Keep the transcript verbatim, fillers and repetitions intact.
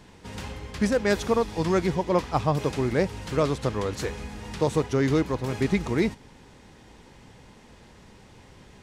পিছে মেচখনত অনুৰাগীসকলক আশাহত কৰিলে ৰাজস্থান ৰয়েলছে। টছত জয়ী হৈ প্ৰথমে বেটিং কৰি